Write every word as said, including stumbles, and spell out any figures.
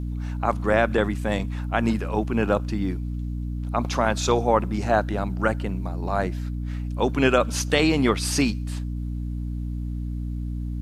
I've grabbed everything. I need to open it up to you. I'm trying so hard to be happy. I'm wrecking my life. Open it up and stay in your seat.